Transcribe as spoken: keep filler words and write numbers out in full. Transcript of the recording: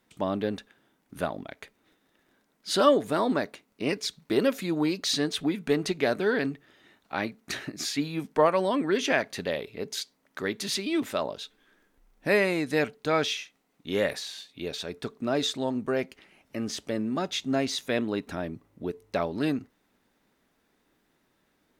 correspondent, Valmek. So, Valmek, it's been a few weeks since we've been together, and I see you've brought along Rizak today. It's great to see you, fellas. Hey there, Tosh. Yes, yes, I took nice long break and spend much nice family time with Daolin.